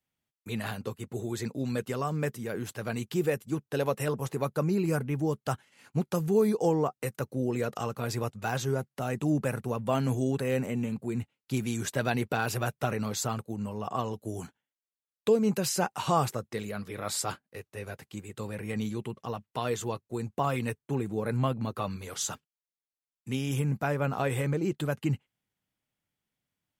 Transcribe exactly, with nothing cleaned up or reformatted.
Minähän toki puhuisin ummet ja lammet ja ystäväni kivet juttelevat helposti vaikka miljardi vuotta, mutta voi olla, että kuulijat alkaisivat väsyä tai tuupertua vanhuuteen ennen kuin kiviystäväni pääsevät tarinoissaan kunnolla alkuun. Toimin tässä haastattelijan virassa, etteivät kivitoverieni jutut ala paisua kuin paine tulivuoren magmakammiossa. Niihin päivän aiheemme liittyvätkin